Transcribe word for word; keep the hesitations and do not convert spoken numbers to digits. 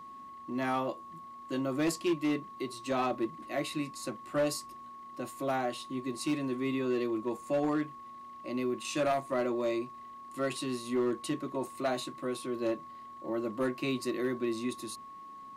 Now, the Noveske did its job. It actually suppressed the flash. You can see it in the video that it would go forward and it would shut off right away, versus your typical flash suppressor that, or the birdcage that everybody's used to.